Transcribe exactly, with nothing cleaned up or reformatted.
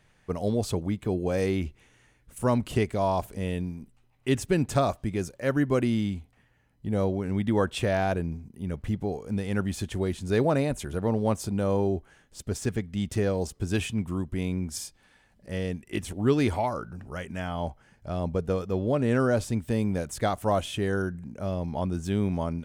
but almost a week away from kickoff, and it's been tough because everybody, you know, when we do our chat and, you know, people in the interview situations, they want answers. Everyone wants to know specific details, position groupings, and it's really hard right now. Um, but the the one interesting thing that Scott Frost shared um, on the Zoom on